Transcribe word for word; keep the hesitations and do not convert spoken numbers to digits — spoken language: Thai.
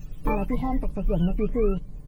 อะไรที่แห้งตกสะเก็ดเมื่อกี้คือ